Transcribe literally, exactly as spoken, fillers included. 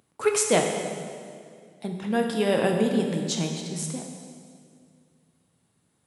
Quick step! And Pinocchio obediently changed his step.